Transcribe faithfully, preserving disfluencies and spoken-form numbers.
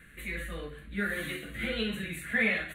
Here, so you're gonna get the pains of these cramps.